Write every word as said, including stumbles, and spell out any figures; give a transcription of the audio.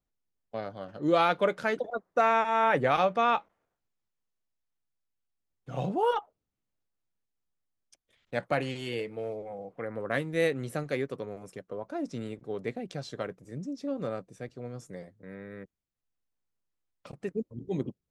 はいはいはい。うわー、これ買いたかったー。やば。やば。やっぱり、もう、これもう ライン でに、さんかい言ったと思うんですけど、やっぱ若いうちにこう、でかいキャッシュがあるって全然違うんだなって最近思いますね。うん。買って全部込むと